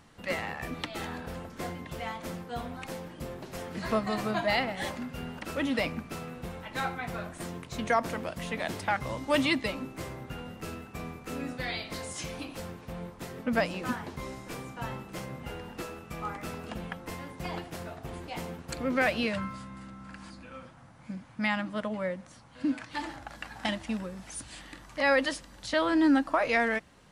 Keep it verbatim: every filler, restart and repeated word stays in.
Bad. Yeah. Bad. Bad. What'd you think? I dropped my books. She dropped her books. She got tackled. What'd you think? It was very interesting. What about you? It was fun. It was fun. Hard. It was good. It was good. What about you? Man of little words. And a few words. Yeah, we're just chilling in the courtyard right